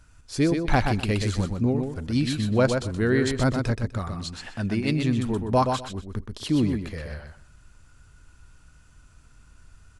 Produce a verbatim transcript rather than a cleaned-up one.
Sealed packing cases went north and east and west of various Pantechnicons, and the engines were boxed with peculiar care.